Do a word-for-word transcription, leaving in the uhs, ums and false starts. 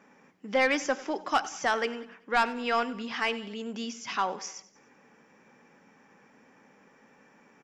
There is a food court selling Ramyeon behind Lindy's house.